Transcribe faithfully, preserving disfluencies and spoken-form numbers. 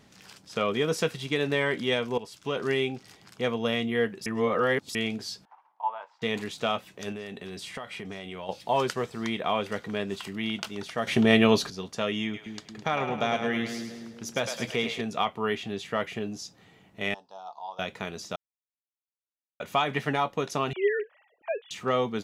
So the other stuff that you get in there, you have a little split ring, you have a lanyard, rings, all that standard stuff, and then an instruction manual. Always worth a read. I always recommend that you read the instruction manuals because it'll tell you compatible batteries, the specifications, operation instructions, and uh, all that kind of stuff. Got five different outputs on here. Strobe is